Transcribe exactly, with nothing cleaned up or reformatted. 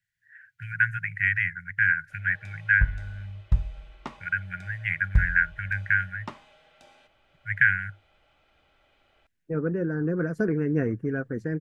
Tôi đang dự định thế để với cả sau này tôi đang tôi đang muốn nhảy ra ngoài làm cho lương cao ấy. Với cả nhưng vấn đề là nếu mà đã xác định là nhảy thì là phải xem